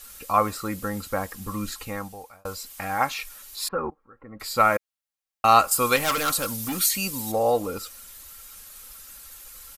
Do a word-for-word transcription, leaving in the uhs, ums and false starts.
obviously brings back Bruce Campbell as Ash. So freaking excited. Uh, so they have announced that Lucy Lawless